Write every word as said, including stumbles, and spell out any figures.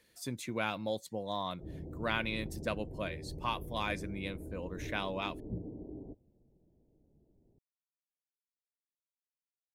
and two out, multiple on, grounding into double plays, pop flies in the infield or shallow out.